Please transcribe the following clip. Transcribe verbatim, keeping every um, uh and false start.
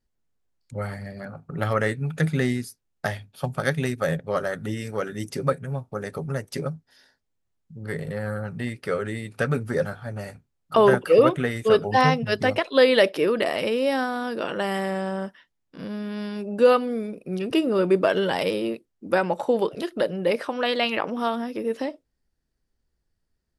Và là hồi đấy cách ly, à không phải cách ly, vậy gọi là đi, gọi là đi chữa bệnh đúng không, gọi là cũng là chữa. Vậy, ờ, đi kiểu đi tới bệnh viện à hay là người Ừ, ta kiểu khu cách ly người rồi uống ta thuốc người này kia ta không? cách ly là kiểu để ờ, gọi là ừm, gom những cái người bị bệnh lại vào một khu vực nhất định để không lây lan rộng hơn ha, kiểu như thế.